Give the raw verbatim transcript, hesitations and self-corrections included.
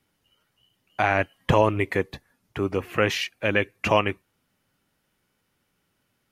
Add Tourniquet to the Fresh electronic